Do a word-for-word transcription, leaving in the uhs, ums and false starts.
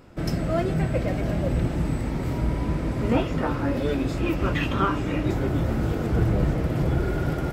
Nächster Halt, Hilbertstraße.